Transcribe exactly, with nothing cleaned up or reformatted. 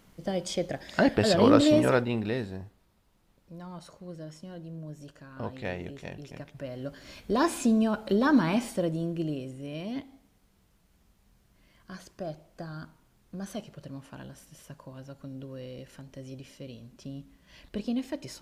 eccetera. Ah, pensavo allora, la inglese... signora di inglese. No, scusa, la signora di musica, Ok, il, ok, il- il ok, ok. cappello. La, signo- la maestra di inglese, aspetta, ma sai che potremmo fare la stessa cosa con due fantasie differenti? Perché in effetti sono